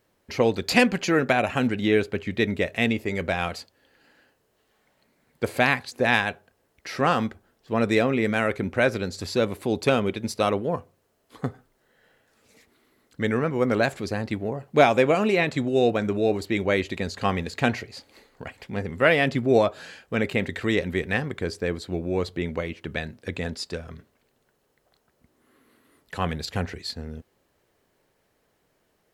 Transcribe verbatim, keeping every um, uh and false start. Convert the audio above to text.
controlled the temperature in about one hundred years, but you didn't get anything about the fact that Trump is one of the only American presidents to serve a full term who didn't start a war. I mean, remember when the left was anti-war? Well, they were only anti-war when the war was being waged against communist countries, right? They were very anti-war when it came to Korea and Vietnam because there was wars being waged against um, communist countries. And